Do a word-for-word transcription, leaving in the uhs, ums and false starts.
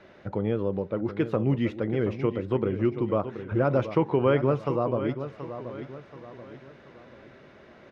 Nakoniec, lebo tak už keď sa nudíš, tak nevieš čo, tak zoberieš YouTube a hľadaš čokoľvek, len sa zabaviť.